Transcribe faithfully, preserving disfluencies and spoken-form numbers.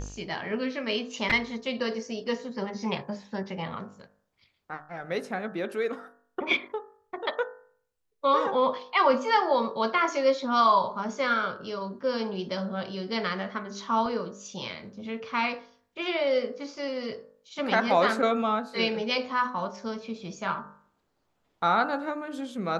系的。如果是没钱那就是最多就是一个宿舍或者是两个宿舍这个样子。哎呀，没钱就别追了。我我哎，我记得我我大学的时候好像有个女的和有一个男的，他们超有钱，就是开就是就是是每天开豪车吗？对，每天开豪车去学校。啊，那他们是什么？